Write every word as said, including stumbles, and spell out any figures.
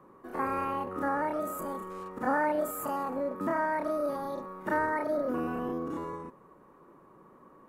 five, forty-six, forty-seven, forty-eight, forty-nine.